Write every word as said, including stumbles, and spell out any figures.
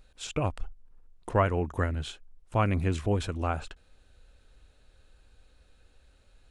"Stop!" cried Old Grannis, finding his voice at last.